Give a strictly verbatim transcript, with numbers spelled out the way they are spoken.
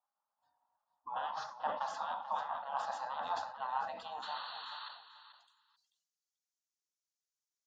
Vale, pues ya pasó pues, en los escenarios a la edad de quince.